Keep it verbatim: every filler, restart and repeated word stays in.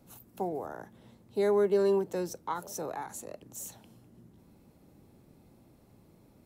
four. Here we're dealing with those oxo acids.